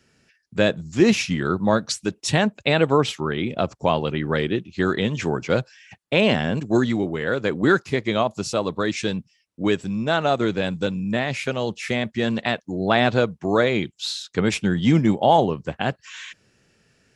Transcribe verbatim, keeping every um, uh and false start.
that this year marks the tenth anniversary of Quality Rated here in Georgia. And were you aware that we're kicking off the celebration with none other than the national champion Atlanta Braves? Commissioner, you knew all of that.